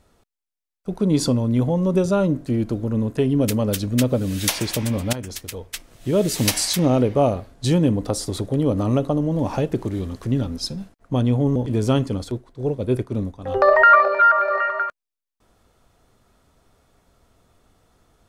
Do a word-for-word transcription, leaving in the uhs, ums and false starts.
特にその日本のデザインというところの定義までまだ自分の中でも熟成したものはないですけど、いわゆるその土があればじゅうねんも経つとそこには何らかのものが生えてくるような国なんですよね。まあ日本のデザインというのはそういうところが出てくるのかな。